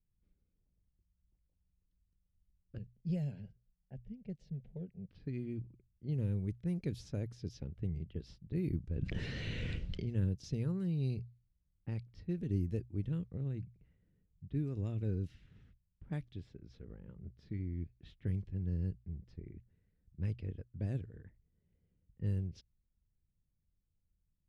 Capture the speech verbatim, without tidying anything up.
But yeah, I think it's important to, you know, we think of sex as something you just do, but, you know, it's the only activity that we don't really do a lot of practices around to strengthen it and to make it better. And